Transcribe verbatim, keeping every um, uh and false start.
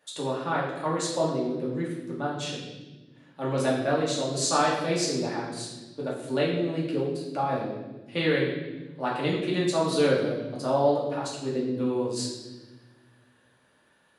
to a height corresponding with the roof of the mansion, and was embellished on the side facing the house with a flamingly gilt dial, peering, like an impudent observer, at all that passed within doors.